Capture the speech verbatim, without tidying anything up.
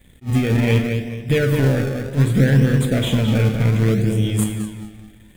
D N A. Therefore, there's variable expression of mitochondrial disease.